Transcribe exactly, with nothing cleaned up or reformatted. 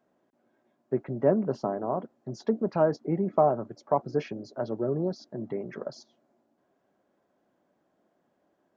They condemned the synod and stigmatized eighty-five of its propositions as erroneous and dangerous.